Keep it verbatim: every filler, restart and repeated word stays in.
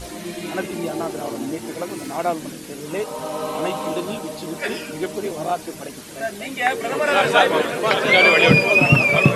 அனைத்து இந்திய அண்ணா திராவிட முன்னேற்ற கழகம் இந்த நாடாளுமன்ற தேர்தலிலே அனைத்து இடங்களில் வெற்றி பெற்று மிகப்பெரிய வரலாற்றை படைக்கிறார்.